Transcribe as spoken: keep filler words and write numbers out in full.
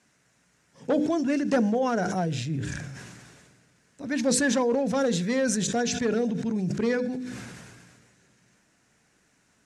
ou quando ele demora a agir. Talvez você já orou várias vezes, está esperando por um emprego,